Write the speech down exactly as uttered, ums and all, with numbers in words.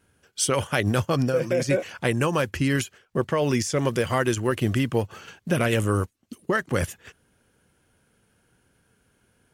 So I know I'm not lazy. I know my peers were probably some of the hardest working people that I ever worked with.